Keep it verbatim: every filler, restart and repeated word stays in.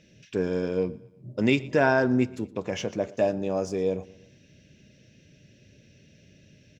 A néttel mit tudtok esetleg tenni azért?